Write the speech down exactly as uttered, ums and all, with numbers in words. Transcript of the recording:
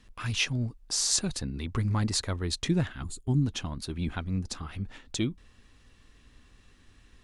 I shall certainly bring my discoveries to the house on the chance of you having the time to